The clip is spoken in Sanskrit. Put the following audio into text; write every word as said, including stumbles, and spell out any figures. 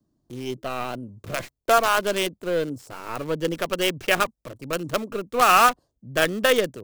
एतान् भ्रष्टराजनेतॄन् सार्वजनिकपदेभ्यः प्रतिबन्धं कृत्वा दण्डयतु।